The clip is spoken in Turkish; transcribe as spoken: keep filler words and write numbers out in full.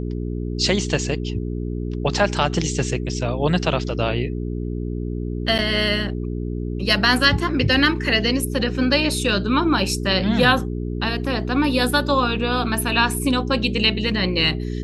Şey istesek, otel tatil istesek mesela, o ne tarafta daha iyi? Ee, Ya ben zaten bir dönem Karadeniz tarafında yaşıyordum ama işte Hmm. yaz evet evet ama yaza doğru mesela Sinop'a gidilebilir hani